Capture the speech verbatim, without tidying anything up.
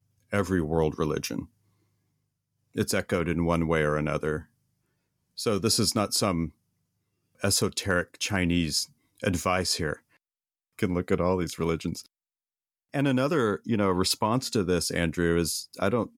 every world religion. It's echoed in one way or another. So this is not some esoteric Chinese advice here. You can look at all these religions. And another, you know, response to this, Andrew, is I don't